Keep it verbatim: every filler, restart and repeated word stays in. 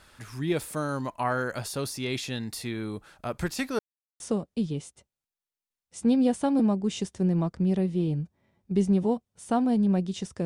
reaffirm our association to uh, particular. Со и есть. С ним я самый могущественный маг мира Вейн. Без него самая немагическая